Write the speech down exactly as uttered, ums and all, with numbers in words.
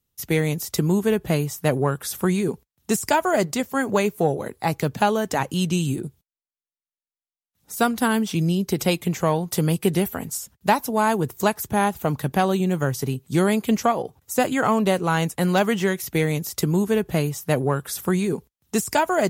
experience to move at a pace that works for you. Discover a different way forward at capella dot e d u. Sometimes you need to take control to make a difference. That's why with FlexPath from Capella University, you're in control. Set your own deadlines and leverage your experience to move at a pace that works for you. Discover a